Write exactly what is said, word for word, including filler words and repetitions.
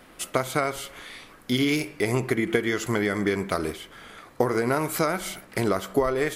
tasas y en criterios medioambientales. Ordenanzas en las cuales